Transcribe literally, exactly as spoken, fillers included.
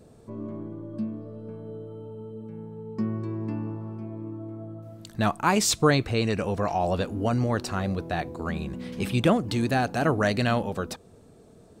Now, I spray painted over all of it one more time with that green. If you don't do that, that oregano over time